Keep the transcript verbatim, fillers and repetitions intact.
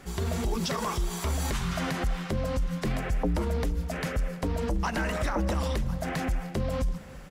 Ujama Analicata